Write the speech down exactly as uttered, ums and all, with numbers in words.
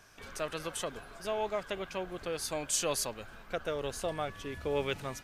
Cały czas do przodu. Załoga tego czołgu to są trzy osoby. K T O Rosomak, czyli kołowy transport.